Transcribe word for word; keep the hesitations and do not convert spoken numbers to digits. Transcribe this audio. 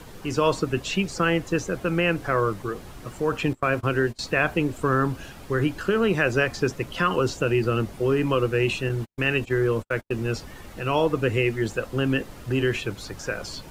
He's also the chief scientist at the Manpower Group, a Fortune five hundred staffing firm where he clearly has access to countless studies on employee motivation, managerial effectiveness, and all the behaviors that limit leadership success.